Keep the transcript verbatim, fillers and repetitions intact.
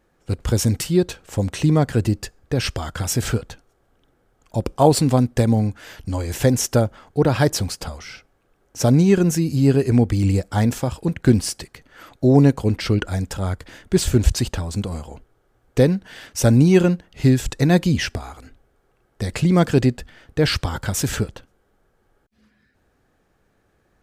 wird präsentiert vom Klimakredit der Sparkasse Fürth. Ob Außenwanddämmung, neue Fenster oder Heizungstausch. Sanieren Sie Ihre Immobilie einfach und günstig, ohne Grundschuldeintrag bis fünfzigtausend Euro. Denn Sanieren hilft Energiesparen. Der Klimakredit der Sparkasse Fürth.